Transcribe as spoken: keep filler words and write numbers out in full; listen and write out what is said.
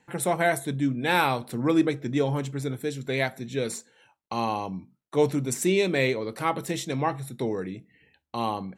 Microsoft has to do now to really make the deal one hundred percent official, they have to just um, go through the C M A or the Competition and Markets Authority, um,